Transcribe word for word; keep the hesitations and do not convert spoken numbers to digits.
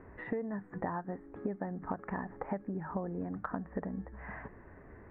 Schön, dass du da bist, hier beim Podcast Happy, Holy and Confident.